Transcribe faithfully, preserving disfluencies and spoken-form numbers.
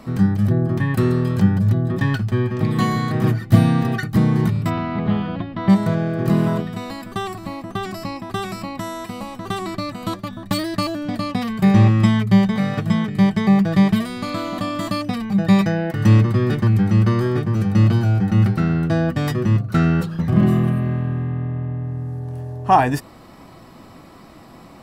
Hi, this